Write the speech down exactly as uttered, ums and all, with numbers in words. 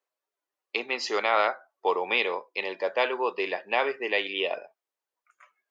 Es mencionada por Homero en el catálogo de las naves de la Ilíada.